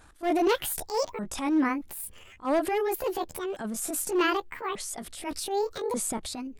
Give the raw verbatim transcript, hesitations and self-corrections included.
For the next eight or ten months, Oliver was the victim of a systematic course of treachery and deception.